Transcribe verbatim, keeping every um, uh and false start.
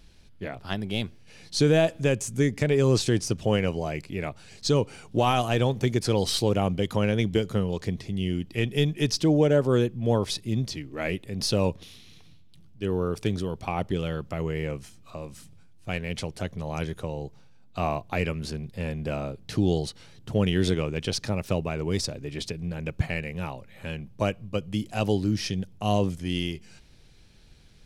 yeah. behind the game. So that that's the kind of illustrates the point of like, you know, so while I don't think it's going to slow down Bitcoin, I think Bitcoin will continue and, and it's to whatever it morphs into. Right. And so there were things that were popular by way of, of financial technological uh, items and, and uh, tools twenty years ago that just kind of fell by the wayside. They just didn't end up panning out. And, but, but the evolution of the